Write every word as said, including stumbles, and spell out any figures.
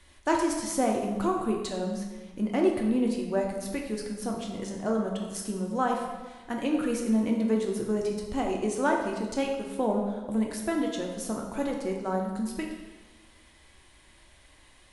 That is to say, in concrete terms, in any community where conspicuous consumption is an element of the scheme of life, an increase in an individual's ability to pay is likely to take the form of an expenditure for some accredited line of conspicuous